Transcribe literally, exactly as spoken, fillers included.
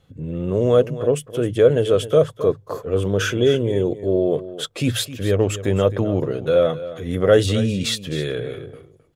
Ну, это просто идеальный состав к размышлению о скифстве русской натуры, да, евразийстве,